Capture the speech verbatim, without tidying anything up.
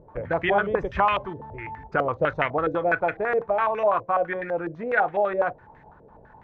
Da finalmente ciao a tutti. Ciao, ciao, ciao. Buona giornata a te Paolo, a Fabio in regia, a voi a